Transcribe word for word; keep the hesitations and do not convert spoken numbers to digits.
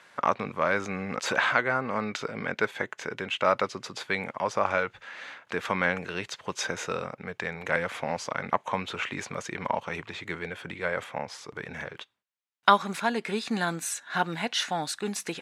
Arten und Weisen zu ärgern und im Endeffekt den Staat dazu zu zwingen, außerhalb der formellen Gerichtsprozesse mit den Gaia-Fonds ein Abkommen zu schließen, was eben auch erhebliche Gewinne für die Gaia-Fonds beinhaltet. Auch im Falle Griechenlands haben Hedgefonds günstig